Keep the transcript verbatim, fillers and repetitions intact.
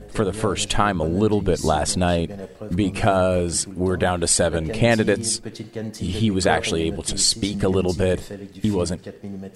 for the first time a little bit last night because we're down to seven candidates. He was actually able to speak a little bit. He wasn't